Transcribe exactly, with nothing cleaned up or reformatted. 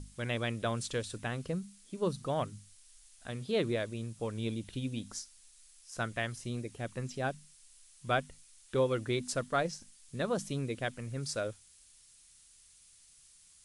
When I went downstairs to thank him, he was gone. And here we have been for nearly three weeks, sometimes seeing the captain's yacht, but, to our great surprise, never seeing the captain himself.